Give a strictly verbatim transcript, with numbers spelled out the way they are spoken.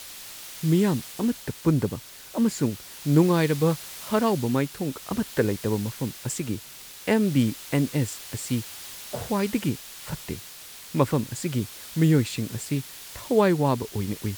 ꯃꯤꯌꯥꯝ ꯑꯃꯠꯇ ꯄꯨꯟꯗꯕ ꯑꯃꯁꯨꯡ ꯅꯨꯡꯉꯥꯏꯔꯕ ꯍꯔꯥꯎꯕ ꯃꯥꯏꯊꯣꯡ ꯑꯃꯠꯇ ꯂꯩꯇꯕ ꯃꯐꯝ ꯑꯁꯤꯒꯤ ꯑꯦꯝ ꯕꯤ ꯑꯦꯟ ꯑꯦꯁ ꯑꯁꯤ ꯈ꯭ꯋꯥꯏꯗꯒꯤ ꯐꯠꯇꯦ꯫ ꯃꯐꯝ ꯑꯁꯤꯒꯤ ꯃꯤꯑꯣꯏꯁꯤꯡ ꯑꯁꯤ ꯊꯋꯥꯏ ꯋꯥꯕ ꯑꯣꯏꯅ ꯎꯏ꯫